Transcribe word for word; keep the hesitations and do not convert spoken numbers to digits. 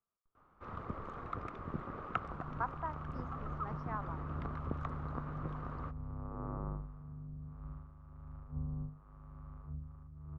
Поставь песню сначала.